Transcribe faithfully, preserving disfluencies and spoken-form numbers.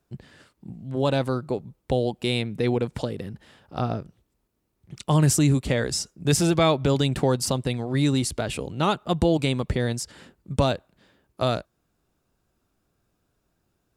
whatever bowl game they would have played in. Uh, honestly, who cares? This is about building towards something really special. Not a bowl game appearance, but uh,